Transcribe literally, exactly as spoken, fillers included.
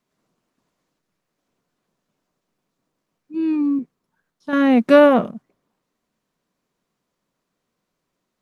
อืม ใช่ ก็